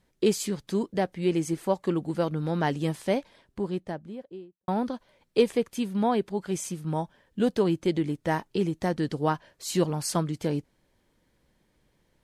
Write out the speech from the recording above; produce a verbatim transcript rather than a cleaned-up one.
et surtout d'appuyer les efforts que le gouvernement malien fait pour établir et étendre effectivement et progressivement l'autorité de l'État et l'État de droit sur l'ensemble du territoire.